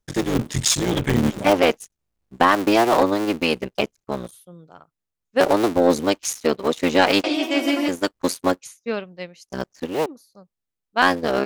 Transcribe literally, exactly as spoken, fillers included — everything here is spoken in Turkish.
ediyorum, tiksiniyordu peynirden. Evet. Ben bir ara onun gibiydim et konusunda. Ve onu bozmak istiyordum. O çocuğa ilk yediğinizde kusmak istiyorum demişti. Hatırlıyor musun? Ben de öyle